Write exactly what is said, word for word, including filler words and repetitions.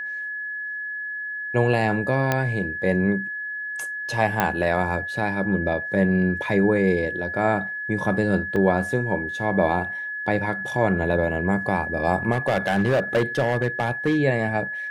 โรงแรมก็เห็นเป็นชายหาดแล้วอะครับใช่ครับเหมือนแบบเป็น ไพรเวท แล้วก็มีความเป็นส่วนตัวซึ่งผมชอบแบบว่าไปพักผ่อนอะไรแบบนั้นมากกว่าแบบว่ามากกว่าการที่แบบไปจอยไปปาร์ตี้อะไรเงี้ยครับ